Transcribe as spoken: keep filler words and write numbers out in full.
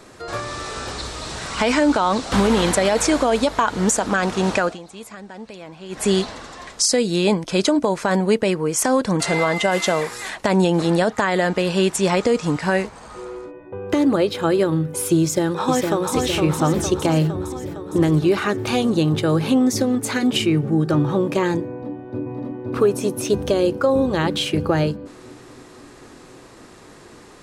喺香港，每年就有超過一百五十萬件舊電子產品被人棄置。雖然其中部分會被回收同循環再造，但仍然有大量被棄置喺堆填區。單位採用時尚開放式廚房設計，能與客廳營造輕鬆餐廚互動空間。配置設計高雅櫥櫃。